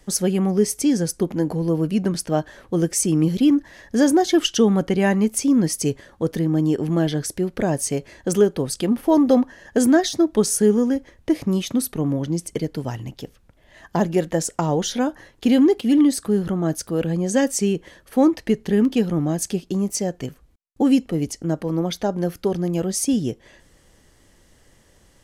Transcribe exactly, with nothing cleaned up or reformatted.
У своєму листі заступник голови відомства Олексій Мігрін зазначив, що матеріальні цінності, отримані в межах співпраці з Литовським фондом, значно посилили технічну спроможність рятувальників. Альгірдас Аушра, керівник Вільнюської громадської організації «Фонд підтримки громадських ініціатив». У відповідь на повномасштабне вторгнення Росії